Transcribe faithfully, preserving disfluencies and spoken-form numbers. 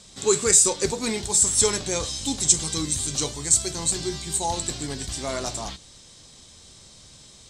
Poi questo è proprio un'impostazione per tutti i giocatori di questo gioco che aspettano sempre il più forte prima di attivare la trappola.